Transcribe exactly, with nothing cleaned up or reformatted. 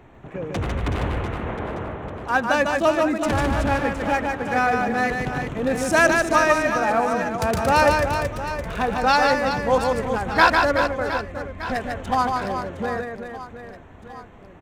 And I've so many times trying to crack the guy's neck, and it's satisfying that I only I died, I died most of the time. God damn it, can't talk, man.